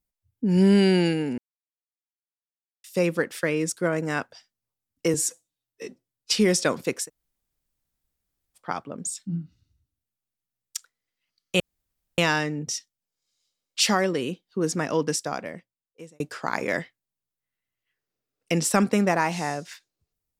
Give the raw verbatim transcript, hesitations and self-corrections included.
Mm. Favorite phrase growing up is tears don't fix it. Problems. Mm. And, and Charlie, who is my oldest daughter, is a crier. And something that I have